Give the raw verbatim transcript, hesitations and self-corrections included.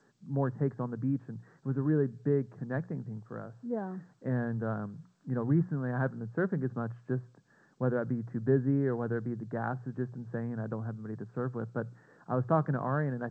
more takes on the beach, and it was a really big connecting thing for us. Yeah. And um, you know, recently I haven't been surfing as much, just whether I be too busy or whether it be the gas is just insane. I don't have anybody to surf with. But I was talking to Arian, and I